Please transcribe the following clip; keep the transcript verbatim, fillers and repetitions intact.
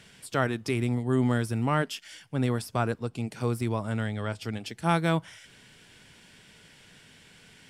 started dating rumors in March when they were spotted looking cozy while entering a restaurant in Chicago.